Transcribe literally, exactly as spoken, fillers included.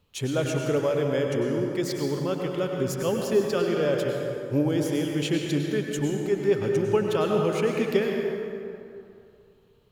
છેલ્લા શુક્રવારે મેં જોયું કે સ્ટોરમાં કેટલાક ડિસ્કાઉન્ટ સેલ ચાલી રહ્યા છે. હું એ સેલ વિશે ચિંતિત છું કે તે હજુ પણ ચાલુ હશે કે કેમ.